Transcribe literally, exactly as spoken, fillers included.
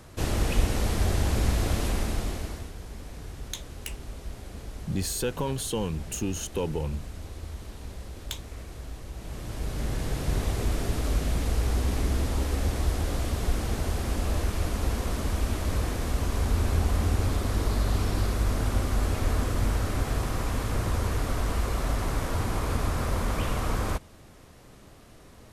The second son too stubborn.